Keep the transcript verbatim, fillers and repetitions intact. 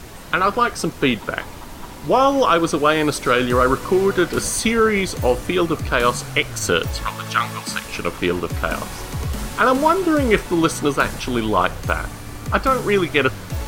and I'd like some feedback. While I was away in Australia, I recorded a series of Field of Chaos excerpts from the jungle section of Field of Chaos, and I'm wondering if the listeners actually like that. I don't really get a